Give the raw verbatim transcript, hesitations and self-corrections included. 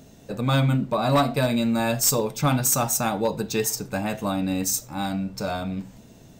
at the moment, but I like going in there, sort of trying to suss out what the gist of the headline is, and um,